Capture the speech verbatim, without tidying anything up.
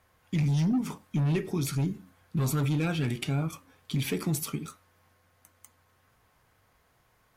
Il y ouvre une léproserie dans un village à l'écart qu'il fait construire.